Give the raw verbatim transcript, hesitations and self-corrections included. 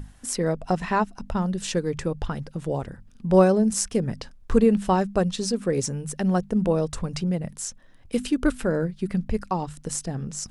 Syrup of half a pound of sugar to a pint of water. Boil and skim it. Put in five bunches of raisins and let them boil twenty minutes. If you prefer, you can pick off the stems.